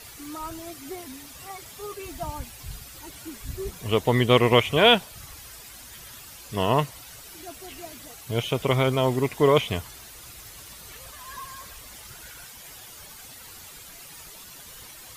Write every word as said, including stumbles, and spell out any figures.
Mamy pomidor. Że pomidor rośnie? No. Jeszcze trochę na ogródku rośnie.